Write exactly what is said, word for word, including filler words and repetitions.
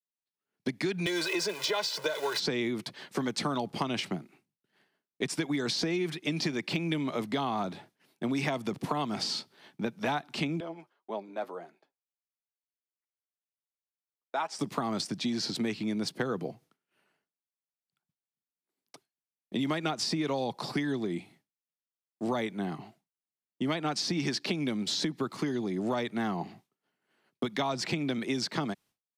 The good news isn't just that we're saved from eternal punishment. It's that we are saved into the kingdom of God, and we have the promise that that kingdom will never end. That's the promise that Jesus is making in this parable. And you might not see it all clearly right now. You might not see his kingdom super clearly right now, but God's kingdom is coming.